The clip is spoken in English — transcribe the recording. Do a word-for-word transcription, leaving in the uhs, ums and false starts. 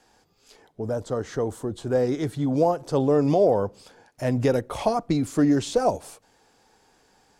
Well, that's our show for today. If you want to learn more and get a copy for yourself